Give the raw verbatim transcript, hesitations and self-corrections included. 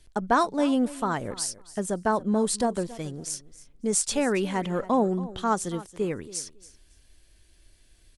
About laying fires, as about most other things, Miss Terry had her own positive theories.